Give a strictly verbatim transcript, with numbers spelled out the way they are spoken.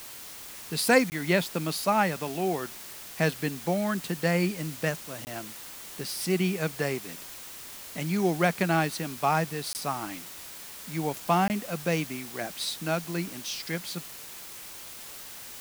The Savior, yes, the Messiah, the Lord, has been born today in Bethlehem, the city of David. And you will recognize him by this sign. You will find a baby wrapped snugly in strips of